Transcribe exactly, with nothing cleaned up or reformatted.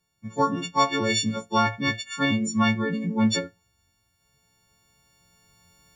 Important population of black-necked cranes migrate in winter.